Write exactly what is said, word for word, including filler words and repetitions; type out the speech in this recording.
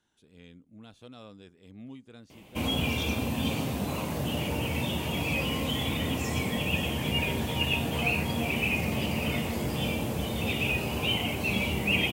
En una zona donde es muy transitada.